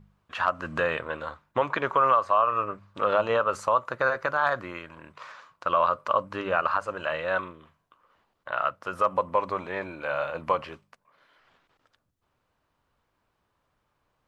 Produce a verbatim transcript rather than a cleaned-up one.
مش حد اتضايق منها. ممكن يكون الاسعار غالية، بس هو انت كده كده عادي. انت لو هتقضي على حسب الايام هتظبط برضو الايه ال- البادجت.